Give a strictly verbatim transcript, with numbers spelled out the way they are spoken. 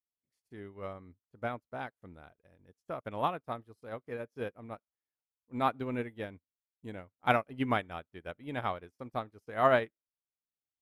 to um, to bounce back from that, and it's tough. And a lot of times you'll say, "Okay, that's it. I'm not, I'm not doing it again." You know, I don't. You might not do that, but you know how it is. Sometimes you'll say, "All right,